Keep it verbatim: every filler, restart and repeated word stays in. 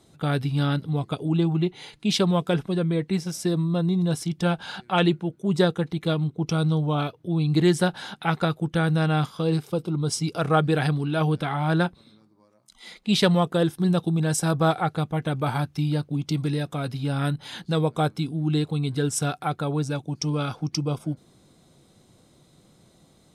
Kadhian mwaka ule ule. Kisha mwaka elfu moja mia tisa themanini na sita alipokuja katika mkutano wa Uingereza akakutana na Khalifatul Masih Ar-Rabi rahimahullahu ta'ala. Kisha mwaka elfu mbili na kumi na saba akapata bahati ya kuitembelea Kadhian, na wakati ule kwenye jalsa akaweza kutoa hutuba fupi